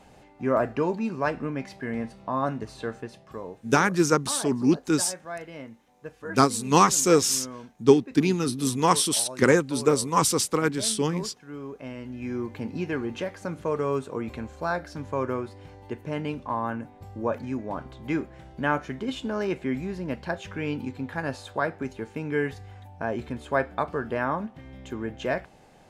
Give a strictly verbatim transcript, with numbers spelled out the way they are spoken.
your Adobe Lightroom experience on the Surface Pro. Verdades absolutas das nossas doutrinas, dos nossos credos, das nossas tradições. And you can either reject some photos or you can flag some photos depending on what you want to do. Now, traditionally, if you're using a touchscreen, you can kind of swipe with your fingers. Uh, you can swipe up or down to reject.